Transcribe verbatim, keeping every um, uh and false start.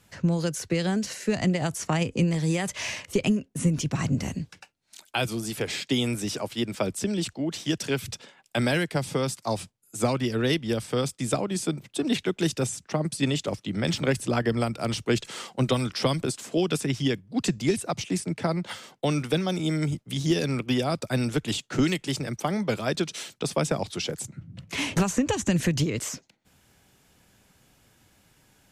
Moritz Behrendt für N D R zwei in Riad. Wie eng sind die beiden denn? Also sie verstehen sich auf jeden Fall ziemlich gut. Hier trifft America First auf Saudi Arabia First. Die Saudis sind ziemlich glücklich, dass Trump sie nicht auf die Menschenrechtslage im Land anspricht. Und Donald Trump ist froh, dass er hier gute Deals abschließen kann. Und wenn man ihm, wie hier in Riad, einen wirklich königlichen Empfang bereitet, das weiß er auch zu schätzen. Was sind das denn für Deals?